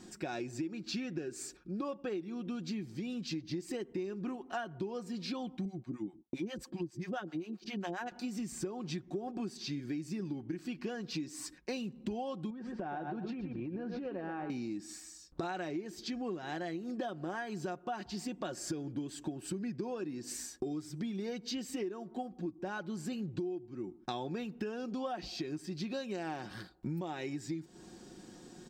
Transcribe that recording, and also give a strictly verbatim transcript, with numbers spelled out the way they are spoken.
emitidas no período de vinte de setembro a doze de outubro, exclusivamente na aquisição de combustíveis e lubrificantes em todo o estado de Minas Gerais. Para estimular ainda mais a participação dos consumidores, os bilhetes serão computados em dobro, aumentando a chance de ganhar. Mais informações